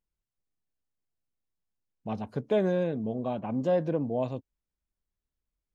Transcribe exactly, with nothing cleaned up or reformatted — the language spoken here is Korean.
맞아. 그때는 뭔가 남자애들은 모아서